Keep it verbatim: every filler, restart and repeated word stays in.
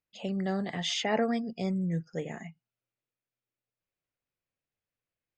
became known as shadowing in nuclei.